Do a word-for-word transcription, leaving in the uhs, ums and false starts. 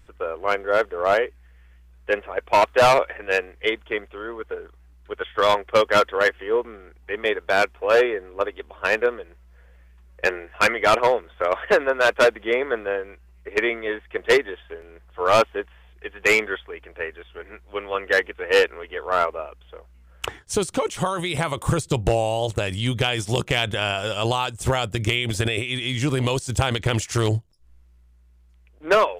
with the line drive to right. Then I popped out, and then Abe came through with a with a strong poke out to right field, and they made a bad play and let it get behind him, and and Jaime got home. So and then that tied the game, and then hitting is contagious, and for us, it's it's dangerously contagious when when one guy gets a hit and we get riled up. So. So does Coach Harvey have a crystal ball that you guys look at uh, a lot throughout the games, and it, it, usually most of the time it comes true? No,